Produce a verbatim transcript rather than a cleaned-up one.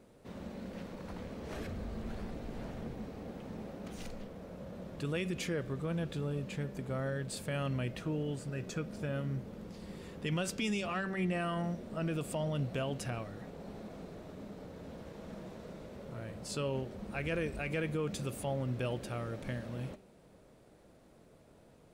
Delay the trip. We're going to delay the trip. The guards found my tools and they took them. They must be in the armory now under the fallen bell tower. Alright, so I gotta I gotta go to the fallen bell tower apparently.